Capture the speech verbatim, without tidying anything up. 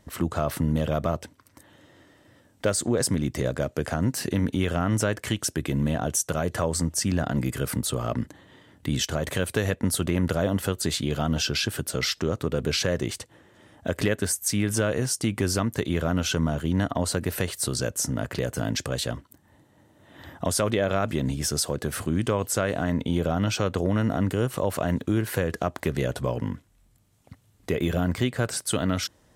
Flughafen Mehrabad. Das U S-Militär gab bekannt, im Iran seit Kriegsbeginn mehr als dreitausend Ziele angegriffen zu haben. Die Streitkräfte hätten zudem dreiundvierzig iranische Schiffe zerstört oder beschädigt. Erklärtes Ziel sei es, die gesamte iranische Marine außer Gefecht zu setzen, erklärte ein Sprecher. Aus Saudi-Arabien hieß es heute früh, dort sei ein iranischer Drohnenangriff auf ein Ölfeld abgewehrt worden. Der Iran-Krieg hat zu einer